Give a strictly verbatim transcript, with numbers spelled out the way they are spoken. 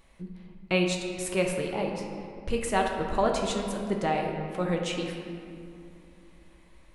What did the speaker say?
Aged scarcely eight, picks out the politicians of the day for her chief